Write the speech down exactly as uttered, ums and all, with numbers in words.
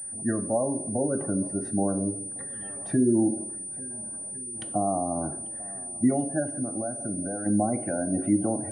your bulletins this morning to uh, the Old Testament lesson there in Micah, and if you don't